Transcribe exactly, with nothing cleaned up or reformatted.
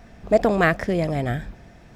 ไม่ตรงมาร์คคือยังไงนะ